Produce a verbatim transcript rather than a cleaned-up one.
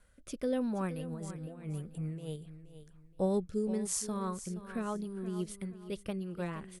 Particular morning was a morning in May. All bloom and song and crowding leaves and thickening grass.